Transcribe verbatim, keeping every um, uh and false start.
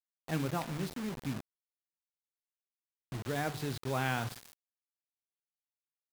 And without missing a beat, he grabs his glass